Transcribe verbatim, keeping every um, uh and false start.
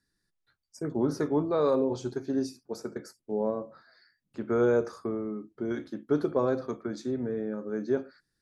C'est cool, c'est cool. Là, alors, je te félicite pour cet exploit qui peut être, euh, peu- qui peut te paraître petit, mais à vrai dire.